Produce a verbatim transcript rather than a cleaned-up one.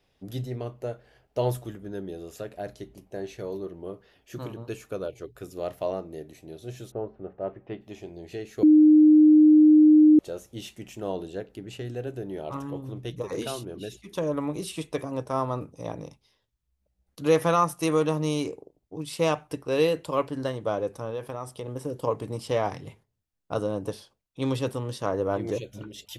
Gideyim hatta dans kulübüne mi yazılsak erkeklikten şey olur mu? Şu Hı hı. kulüpte şu kadar çok kız var falan diye düşünüyorsun. Şu son sınıfta artık tek düşündüğüm şey şu yapacağız. İş güç ne olacak gibi şeylere dönüyor artık. Okulun Aynen. pek Ya tadı iş, kalmıyor. iş Mes güç ayarlamak, iş güç de kanka tamamen yani referans diye böyle hani o şey yaptıkları torpilden ibaret. Hani referans kelimesi de torpilin şey hali. Adı nedir? Yumuşatılmış hali bence. yumuşatılmış